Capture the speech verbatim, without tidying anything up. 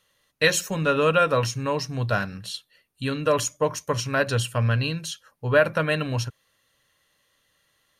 És fundadora dels Nous Mutants i un dels pocs personatges femenins obertament homosexuals.